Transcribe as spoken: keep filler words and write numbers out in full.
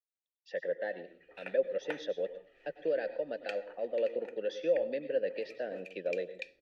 Secretari, amb veu però sense vot, actuarà com a tal el de la corporació o membre d'aquesta en qui delegue.